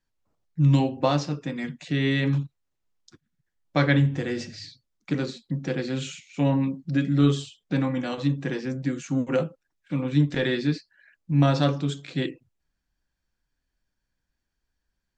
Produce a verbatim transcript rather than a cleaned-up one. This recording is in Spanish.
no vas a tener que pagar intereses, que los intereses son de- los denominados intereses de usura, son los intereses más altos que